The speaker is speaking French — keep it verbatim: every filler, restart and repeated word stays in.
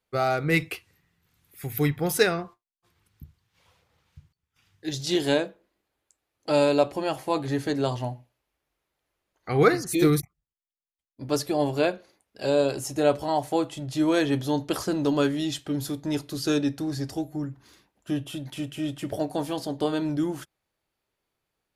Bah, mec, faut, faut y penser, hein. Je dirais euh, la première fois que j'ai fait de l'argent. Ah ouais? Parce C'était que, aussi. parce que en vrai, euh, c'était la première fois où tu te dis ouais, j'ai besoin de personne dans ma vie, je peux me soutenir tout seul et tout, c'est trop cool. Tu, tu, tu, tu, tu prends confiance en toi-même de ouf.